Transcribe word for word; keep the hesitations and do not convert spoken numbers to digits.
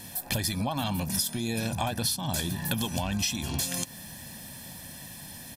placing one arm of the spear either side of the wine shield.